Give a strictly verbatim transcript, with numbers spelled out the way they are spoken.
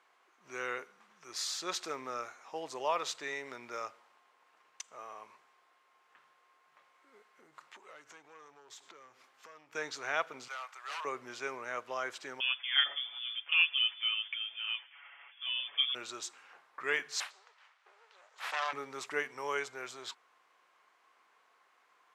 the, the system uh, holds a lot of steam, and uh, um, I think one of the most uh, fun things that happens down at the Railroad Museum when we have live steam. There's this great sound and this great noise, and there's this